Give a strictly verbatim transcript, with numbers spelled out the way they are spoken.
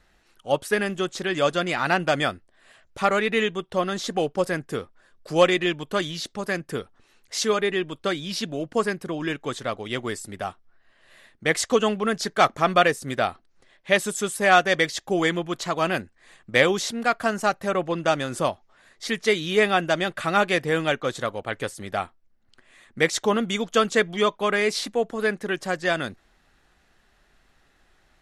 없애는 조치를 여전히 안 한다면 팔월 일일부터는 십오 퍼센트, 구월 일일부터 이십 퍼센트, 시월 일일부터 이십오 퍼센트로 올릴 것이라고 예고했습니다. 멕시코 정부는 즉각 반발했습니다. 헤수스 세아데 멕시코 외무부 차관은 매우 심각한 사태로 본다면서 실제 이행한다면 강하게 대응할 것이라고 밝혔습니다. 멕시코는 미국 전체 무역 거래의 십오 퍼센트를 차지하는